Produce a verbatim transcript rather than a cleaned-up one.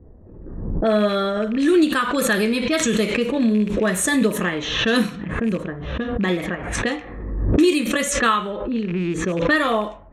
Uh, l'unica cosa che mi è piaciuta è che comunque essendo fresh, essendo fresh, belle fresche, mi rinfrescavo il viso, però